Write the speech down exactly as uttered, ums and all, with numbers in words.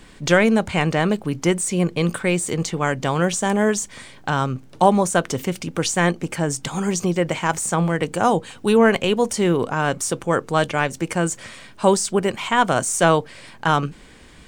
During the pandemic, we did see an increase into our donor centers, um, almost up to fifty percent, because donors needed to have somewhere to go. We weren't able to uh, support blood drives because hosts wouldn't have us. So um,